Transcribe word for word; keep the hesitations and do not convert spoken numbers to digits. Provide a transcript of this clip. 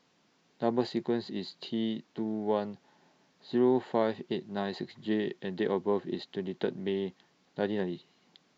Number sequence IS T two one Zero five eight nine six J and Date of birth IS twenty Third May nineteen ninety